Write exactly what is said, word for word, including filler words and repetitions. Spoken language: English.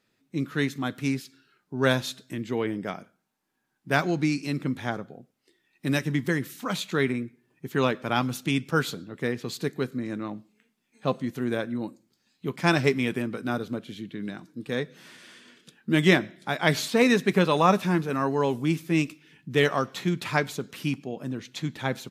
increase my peace, rest, and joy in God. That will be incompatible. And that can be very frustrating if you're like, but I'm a speed person, okay? So stick with me and I'll help you through that. You won't, you'll kind of hate me at the end, but not as much as you do now, okay? And again, I, I say this because a lot of times in our world, we think there are two types of people and there's two types of